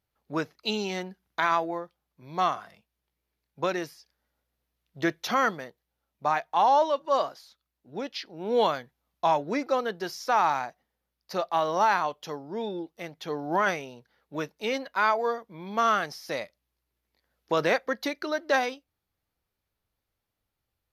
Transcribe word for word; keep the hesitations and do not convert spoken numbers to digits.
within our mind, but it's determined by all of us. Which one are we going to decide to allow to rule and to reign within our mindset for that particular day,